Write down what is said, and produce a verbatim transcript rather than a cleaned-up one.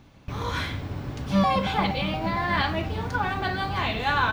แค่แผนเองอะทำไมพี่ต้องทำให้มันเป็นเรื่องใหญ่ด้วยอะ